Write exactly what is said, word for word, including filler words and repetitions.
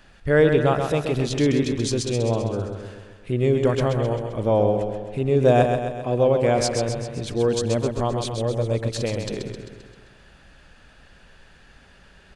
Harry did not think it his duty to resist any longer. He knew D'Artagnan of old. He knew that, although a Gascon, his words never promised more than they could stand to.